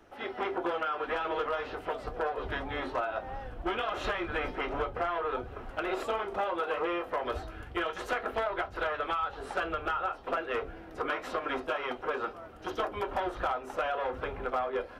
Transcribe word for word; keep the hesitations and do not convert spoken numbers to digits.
A few people going around with the Animal Liberation Front supporters doing newsletter. We're not ashamed of these people, we're proud of them. And it's so important that they hear from us. You know, just take a photograph today of the march and send them that, that's plenty to make somebody's day in prison. Just drop them a postcard and say hello, thinking about you.